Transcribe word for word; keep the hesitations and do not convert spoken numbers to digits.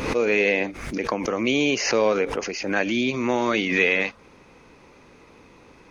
de, de compromiso, de profesionalismo y de